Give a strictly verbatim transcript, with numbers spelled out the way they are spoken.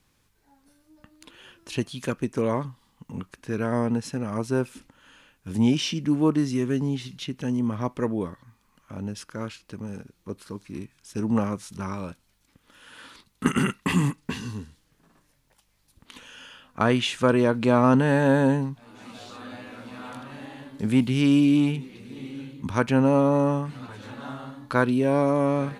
Třetí kapitola, která nese název Vnější důvody zjevení Chaitanya Mahaprabhua. A dneska čteme od sloky sedmnáct dále. Aishvarya Gyane Vidhi Bhajana Karya